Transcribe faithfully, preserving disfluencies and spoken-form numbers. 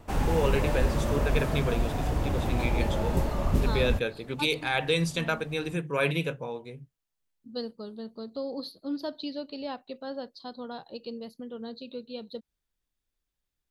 वो ऑलरेडी पहले से स्टोर करके रखनी पड़ेगी उसकी फिफ्टी परसेंट इंग्रेडिएंट्स को प्रिपेयर करके, क्योंकि एट द इंस्टेंट आप इतनी जल्दी फिर प्रोवाइड नहीं कर पाओगे। बिल्कुल बिल्कुल। तो उस उन सब चीजों के लिए आपके पास अच्छा थोड़ा एक इन्वेस्टमेंट होना चाहिए, क्योंकि अब जब